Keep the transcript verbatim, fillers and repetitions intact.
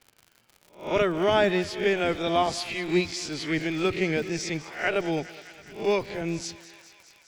What a ride it's been over the last few weeks as we've been looking at this incredible book, and